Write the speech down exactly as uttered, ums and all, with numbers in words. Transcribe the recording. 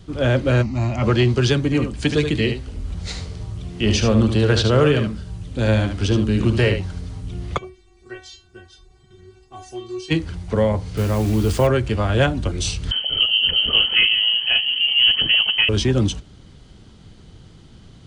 Uh, uh, Aberdeen, per esempio, io fet like idee, i això no té res a veure amb, uh, per exemple, Good Day. Res, res. Al fons sí, però per algú de fora que va allà, doncs... Així, doncs...